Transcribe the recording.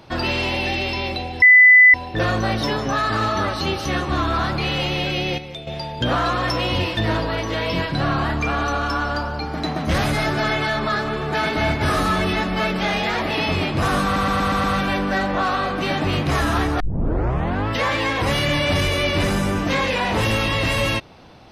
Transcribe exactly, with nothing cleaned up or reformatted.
तव शुभाशिष माने गाहे तव जय गाथा जनगण मंगलदायक जय हे भारत भाग्य विधाता जय हे जय हे